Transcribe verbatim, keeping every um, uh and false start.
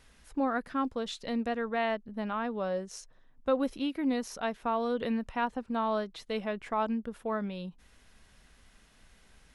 more accomplished and better read than I was, but with eagerness I followed in the path of knowledge they had trodden before me.